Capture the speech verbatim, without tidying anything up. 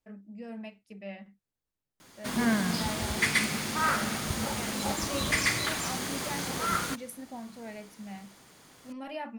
görmek gibi. Hmm. Düşüncesini kontrol etme. Bunları yapmak